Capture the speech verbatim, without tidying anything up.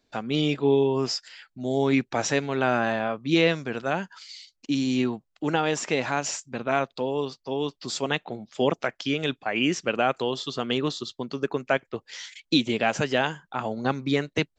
amigos, muy pasémosla bien, ¿verdad? Y una vez que dejas, ¿verdad? Todos, todo tu zona de confort aquí en el país, ¿verdad? Todos tus amigos, tus puntos de contacto, y llegas allá a un ambiente